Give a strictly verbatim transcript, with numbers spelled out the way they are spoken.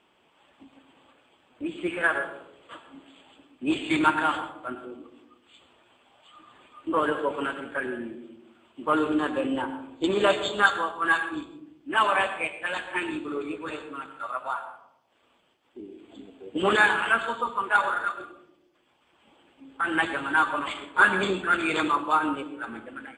Misi kerabat, misi maka bantu. Boleh kau kena kali ini, boleh kena benar. Inilah Cina kau kena ki. Na orang ke salah kami boleh ni boleh kena kerabat. Mula anak soto pangga orang aku. Anak zaman aku, anak ini kali ramai ni ramai zaman.